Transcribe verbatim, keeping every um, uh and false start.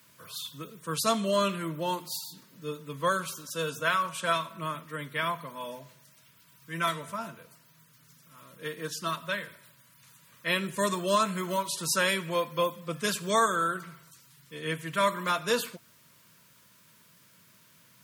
For someone who wants the, the verse that says, thou shalt not drink alcohol, you're not going to find it. Uh, it. It's not there. And for the one who wants to say, well, but, but this word, if you're talking about this word,